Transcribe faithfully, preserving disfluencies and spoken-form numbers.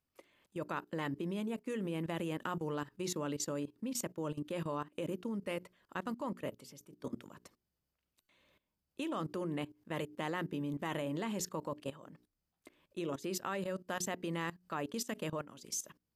joka lämpimien ja kylmien värien avulla visualisoi, missä puolin kehoa eri tunteet aivan konkreettisesti tuntuvat. Ilon tunne värittää lämpimin värein lähes koko kehon. Ilo siis aiheuttaa säpinää kaikissa kehon osissa.